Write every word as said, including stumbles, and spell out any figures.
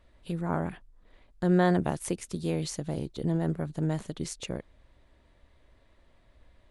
Irara, a man about sixty years of age and a member of the Methodist Church.